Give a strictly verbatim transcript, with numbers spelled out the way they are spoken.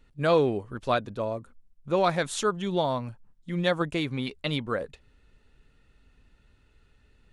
"No," replied the dog. "Though I have served you long, you never gave me any bread."